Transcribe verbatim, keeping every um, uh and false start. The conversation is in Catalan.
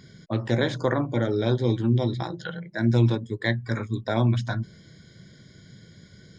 Els carrers corren paral·lels els uns als altres, evitant els atzucacs que resultaven bastant senzills.